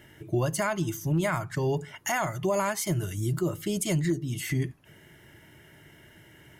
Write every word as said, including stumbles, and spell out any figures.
国加利福尼亚州埃尔多拉县的一个非建制地区。